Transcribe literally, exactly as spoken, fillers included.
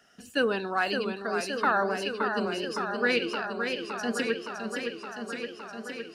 Fluent writing and prose car when they heard the music on the radio.